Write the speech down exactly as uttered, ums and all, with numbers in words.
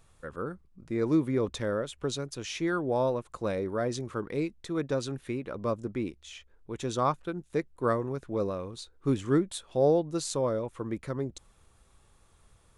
River, the alluvial terrace presents a sheer wall of clay rising from eight to a dozen feet above the beach, which is often thick-grown with willows, whose roots hold the soil from becoming